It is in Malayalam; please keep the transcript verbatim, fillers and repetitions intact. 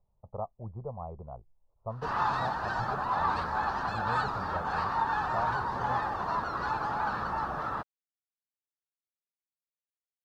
അത്ര ഉചിതമായതിനാൽ സന്ദർശിക്കുന്ന അധികം വിനോദസഞ്ചാരികൾ സാഹസിക